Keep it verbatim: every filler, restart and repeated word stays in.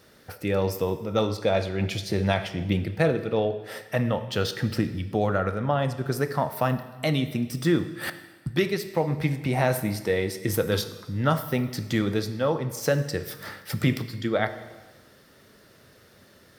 F D Ls, though, those guys are interested in actually being competitive at all and not just completely bored out of their minds because they can't find anything to do. The biggest problem PvP has these days is that there's nothing to do. There's no incentive for people to do act